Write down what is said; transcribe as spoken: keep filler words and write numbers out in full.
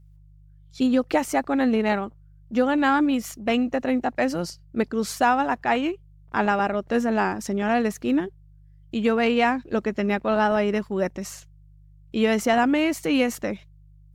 ¿Y yo qué hacía con el dinero? Yo ganaba mis veinte, treinta pesos, me cruzaba la calle a la abarrotes de la señora de la esquina y yo veía lo que tenía colgado ahí de juguetes. Y yo decía, dame este y este.